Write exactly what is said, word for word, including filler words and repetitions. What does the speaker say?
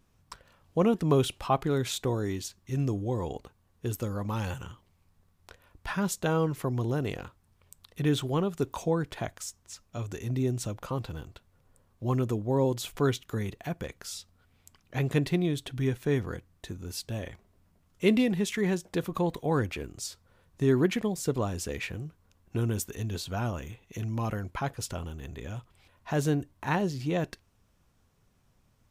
One of the most popular stories in the world is the Ramayana. Passed down for millennia, it is one of the core texts of the Indian subcontinent, one of the world's first great epics, and continues to be a favorite to this day. Indian history has difficult origins. The original civilization, known as the Indus Valley in modern Pakistan and India, has an as yet